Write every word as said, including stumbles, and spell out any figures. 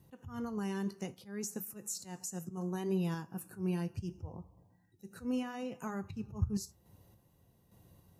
upon a land that carries the footsteps of millennia of Kumeyaay people. The Kumeyaay are a people whose